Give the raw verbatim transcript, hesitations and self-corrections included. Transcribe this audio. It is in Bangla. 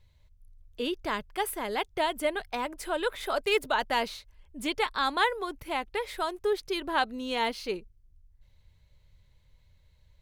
এই টাটকা স্যালাডটা যেন এক ঝলক সতেজ বাতাস, যেটা আমার মধ্যে একটা সন্তুষ্টির ভাব নিয়ে আসে।